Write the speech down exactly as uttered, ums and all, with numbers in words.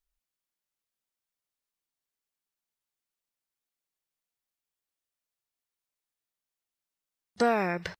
Verb.